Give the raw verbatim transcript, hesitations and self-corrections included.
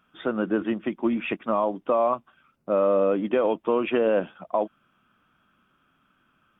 se nedezinfikují všechna auta. Jde o to, že auta